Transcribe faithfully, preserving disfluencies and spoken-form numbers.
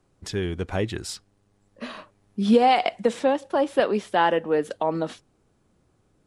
to the pages? Yeah, the first place that we started was on the